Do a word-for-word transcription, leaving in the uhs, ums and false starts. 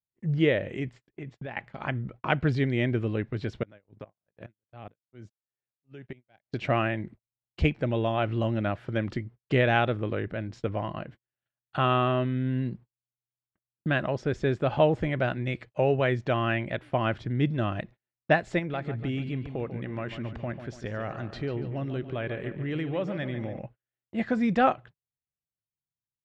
Yeah, it's it's that ki I'm I presume the end of the loop was just when they all died, and the TARDIS was looping back to try and keep them alive long enough for them to get out of the loop and survive. Um, Matt also says the whole thing about Nick always dying at five to midnight, that seemed like a big, important emotional point for Sarah until one loop later it really wasn't anymore. Yeah, because he ducked.